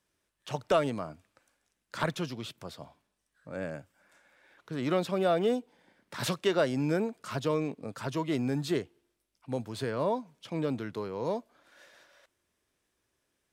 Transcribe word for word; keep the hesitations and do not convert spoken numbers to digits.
적당히만 가르쳐주고 싶어서. 예. 그래서 이런 성향이 다섯 개가 있는 가정, 가족에 있는지 한번 보세요. 청년들도요.